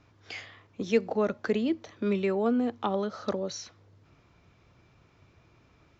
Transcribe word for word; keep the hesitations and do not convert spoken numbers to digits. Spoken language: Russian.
егор крид миллионы алых роз.